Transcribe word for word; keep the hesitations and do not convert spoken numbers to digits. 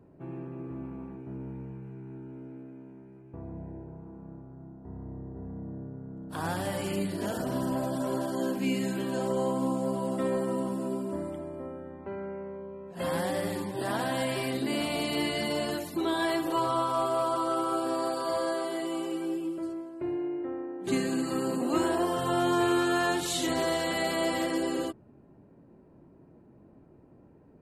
I love you, Lord, and I lift my voice to worship.